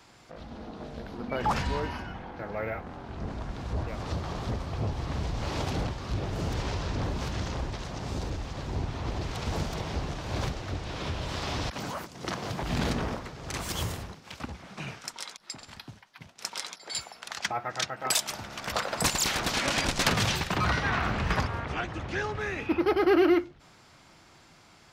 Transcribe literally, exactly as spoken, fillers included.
Back to the base, boys. Don't load out. Yeah. Back, back, back, back, back. Trying to kill me!